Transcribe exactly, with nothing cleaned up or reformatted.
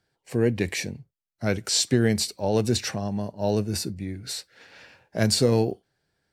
for addiction. I'd experienced all of this trauma, all of this abuse. And so